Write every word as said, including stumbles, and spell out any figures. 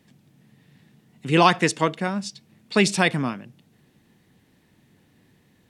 If you like this podcast, please take a moment